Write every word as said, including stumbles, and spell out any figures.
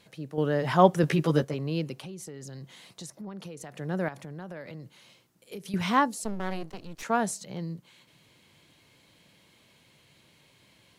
people to help the people that they need, the cases, and just one case after another after another. And if you have somebody that you trust and